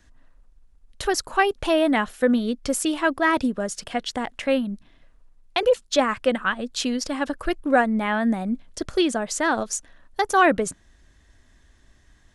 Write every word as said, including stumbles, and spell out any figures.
'Twas quite pay enough for me to see how glad he was to catch that train. And if Jack and I choose to have a quick run now and then to please ourselves, that's our business.